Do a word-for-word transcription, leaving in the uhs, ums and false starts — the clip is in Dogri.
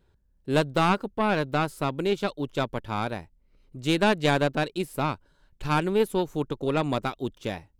लद्दाख भारत दा सभनें शा उच्चा पठार ऐ, जेह्‌दा जैदातर हिस्सा ठानुएं सौ फुट्ट कोला मता उच्चा ऐ।